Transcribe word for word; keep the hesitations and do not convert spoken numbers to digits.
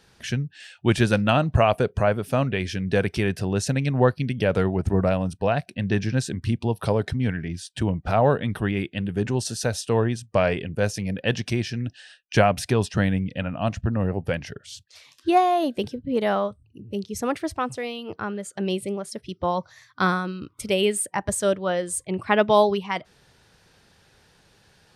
which is a nonprofit private foundation dedicated to listening and working together with Rhode Island's Black, Indigenous, and people of color communities to empower and create individual success stories by investing in education, job skills training, and in entrepreneurial ventures. Yay! Thank you, Pepito. Thank you so much for sponsoring um, this amazing list of people. Um, today's episode was incredible. We had